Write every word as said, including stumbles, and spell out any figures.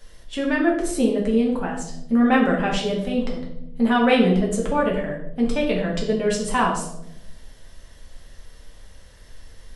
She remembered the scene at the inquest, and remembered how she had fainted, and how Raymond had supported her and taken her to the nurse's house.